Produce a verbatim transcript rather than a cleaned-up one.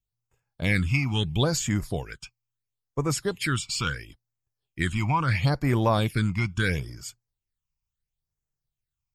and he will bless you for it. For the scriptures say, if you want a happy life and good days,